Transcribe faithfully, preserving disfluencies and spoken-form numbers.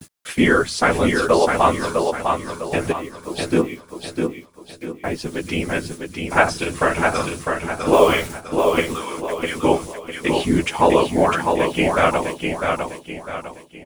Fear, silence, fell upon them, and they still, still, still, eyes of a demon, passed in front, passed in front, glowing, glowing, glowing, a huge hollow morn that gave out of it, gave out of it, gave out of it.